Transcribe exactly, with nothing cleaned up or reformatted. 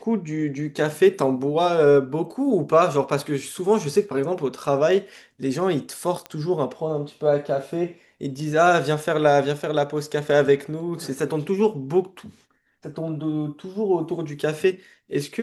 coup, du du café, tu en bois, heu, beaucoup ou pas? Genre parce que souvent, je sais que, par exemple, au travail, les gens, ils te forcent toujours à prendre un petit peu un café. Ils te disent: «Ah, viens faire la viens faire la pause café avec nous». C'est ça tourne toujours beaucoup ça tourne de toujours autour du café. Est-ce que